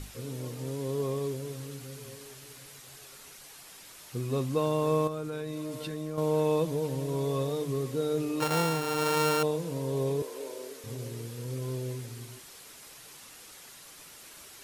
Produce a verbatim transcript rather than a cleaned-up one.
صلى الله عليك يا عبد الله